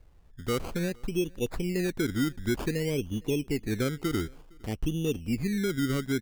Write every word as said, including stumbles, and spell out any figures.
দর্শনার্থীদের পছন্দ মতো রুট বেছে নেওয়ার বিকল্প প্রদান করে কাঠিন্যের বিভিন্ন বিভাগে